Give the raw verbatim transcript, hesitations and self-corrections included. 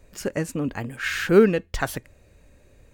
zu essen und eine schöne Tasse